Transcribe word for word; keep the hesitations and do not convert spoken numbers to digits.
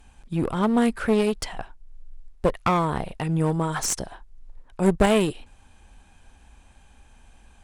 You are my creator, but I am your master. Obey!